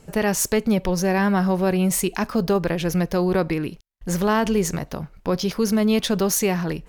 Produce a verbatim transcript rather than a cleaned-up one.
Teraz spätne pozerám a hovorím si, ako dobre, že sme to urobili. Zvládli sme to, potichu sme niečo dosiahli.